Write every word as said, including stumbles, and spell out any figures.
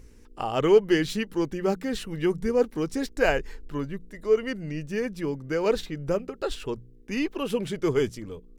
আরও বেশি প্রতিভাকে সুযোগ দেওয়ার প্রচেষ্টায় প্রযুক্তি কর্মীর নিজে যোগ দেওয়ার সিদ্ধান্তটা সত্যিই প্রশংসিত হয়েছিল।